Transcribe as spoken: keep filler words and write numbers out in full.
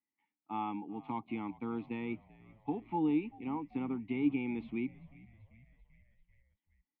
Um, we'll talk to you on Thursday. Hopefully, you know, it's another day game this week.